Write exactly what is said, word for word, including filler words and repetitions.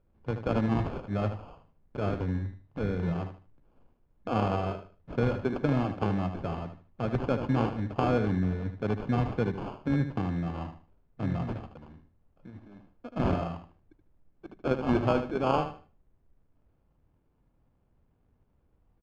Pertama las garden la uh Pertama Pamasad. I guess that's not entirely new, but it's not that it's Sintana Anasad. Uh you hugged it off?